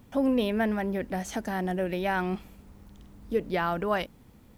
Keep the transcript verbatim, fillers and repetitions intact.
พรุ่งนี้มันวันหยุดราชการนะหรือยังหยุดยาวด้วย